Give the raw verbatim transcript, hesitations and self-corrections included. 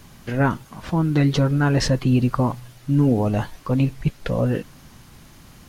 Terra fonda il giornale satirico "Nuvole" con il pittore